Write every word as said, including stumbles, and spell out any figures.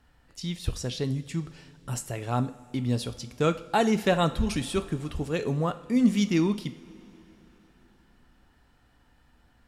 sur sa chaîne YouTube, Instagram et bien sûr TikTok. Allez faire un tour, je suis sûr que vous trouverez au moins une vidéo qui